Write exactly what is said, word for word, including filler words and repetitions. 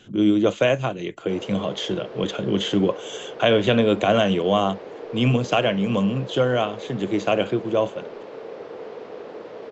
有有叫 feta 的也可以，挺好吃的，我我吃过。还有像那个橄榄油啊，柠檬撒点柠檬汁儿啊，甚至可以撒点黑胡椒粉。